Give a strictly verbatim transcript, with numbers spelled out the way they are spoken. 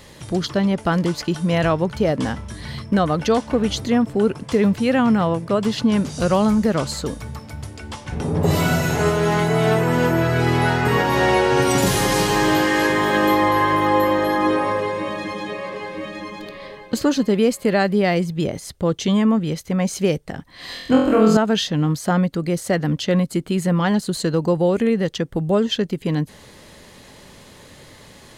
puštanje pandemskih mjera ovog tjedna. Novak Đoković triumfirao na ovogodišnjem Roland Garrosu. Slušate vijesti radija S B S. Počinjemo vijestima iz svijeta. Na upravo završenom samitu G sedam čelnici tih zemalja su se dogovorili da će poboljšati financiranje